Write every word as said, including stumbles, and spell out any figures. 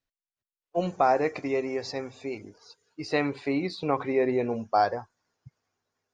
Un pare criaria cent fills, i cent fills no criarien un pare.